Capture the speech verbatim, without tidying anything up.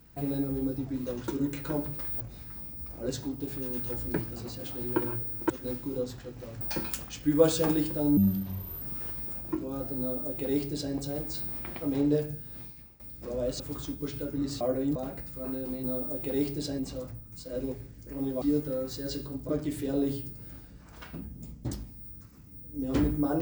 Kennenlernen, wie man die Bilder auch zurückkommt. Alles Gute für ihn und hoffentlich, dass er sehr schnell wieder nicht gut ausgeschaut hat. Spiel wahrscheinlich dann war dann ein, ein gerechtes eins eins am Ende. War Weiß einfach super stabilisiert. Aller Impact vorne ein, ein gerechtes eins eins. Seidel, Ronny war hier, sehr, sehr kompakt, gefährlich. Wir haben mit Manni